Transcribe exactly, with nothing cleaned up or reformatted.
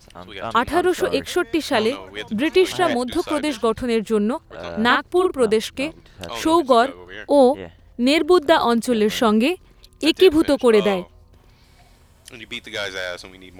আঠারোশো একষট্টি সালে ব্রিটিশরা মধ্যপ্রদেশ গঠনের জন্য নাগপুর প্রদেশকে সৌগর ও নেরবুদ্দা অঞ্চলের সঙ্গে একীভূত করে দেয়।